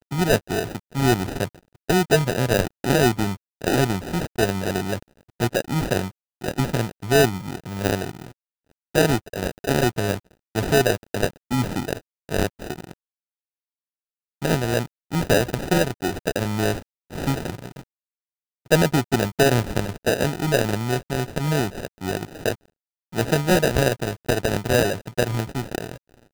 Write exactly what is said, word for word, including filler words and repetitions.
vieraskieliset käytännä erään äidin ja äidin systern välillä sekä isän ja isän veljen välillä. Tärit älät äitään ja sedät älät isiä äätsivät. Näin ollen isänsä särkyistä on myös sydämen. Tämä tyyppinen perheenistä on yleinen myös näissä muissa kielissä, ja sen voidaan ajatella säätävän räälässä perheen sisään.